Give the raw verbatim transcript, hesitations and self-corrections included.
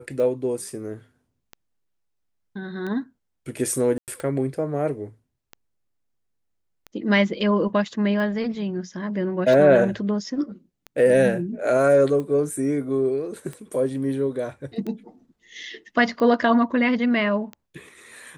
que dá o doce, né? Aham. Porque senão ele fica muito amargo. Sim, mas eu, eu gosto meio azedinho, sabe? Eu não gosto nada É, muito doce, não. é. Uhum. Ah, eu não consigo. Pode me julgar. Você pode colocar uma colher de mel.